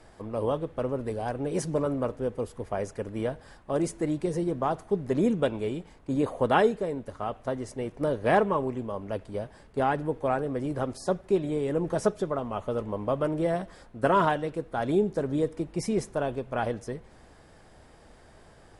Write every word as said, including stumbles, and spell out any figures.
हमला हुआ कि परवरदिगार ने इस बुलंद मर्तबे पर उसको फाइज कर दिया, और इस तरीके से ये बात खुद दलील बन गई कि ये खुदाई का इंतखाब था जिसने इतना गैर मामूली मामला किया कि आज वो कुरान मजीद हम सब के लिए इल्म का सबसे बड़ा माखज़ और मंबा बन गया है, दरा हाले के तालीम तरबियत के किसी इस तरह के पराहिल से